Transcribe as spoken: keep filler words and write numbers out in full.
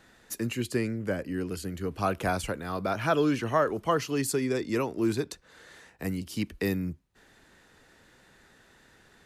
It's interesting that you're listening to a podcast right now about how to lose your heart. Well, partially so that you don't lose it and you keep in